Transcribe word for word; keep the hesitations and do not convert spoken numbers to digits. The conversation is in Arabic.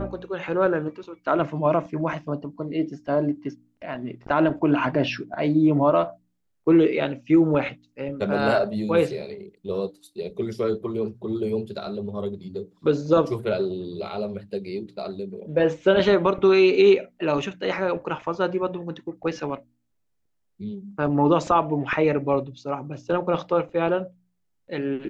ممكن تكون حلوه لان انت مثلا بتتعلم في مهاره في يوم واحد، فانت ممكن ايه تستغل تس- يعني تتعلم كل حاجه، شو اي مهاره كل يعني في يوم واحد، فاهم؟ تعمل لها ابيوز، فكويس. يعني اللي هو تس- يعني كل شويه، كل يوم كل يوم تتعلم مهاره جديده، بالظبط. وتشوف العالم محتاج ايه وتتعلمه يعني. بس انا شايف برضو ايه ايه لو شفت اي حاجه ممكن احفظها دي برضو ممكن تكون كويسه برضو. مم. فالموضوع صعب ومحير برضو بصراحه، بس انا ممكن اختار فعلا